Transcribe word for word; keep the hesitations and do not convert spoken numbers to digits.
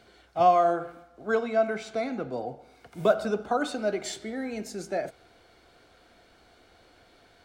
are really understandable. But to the person that experiences that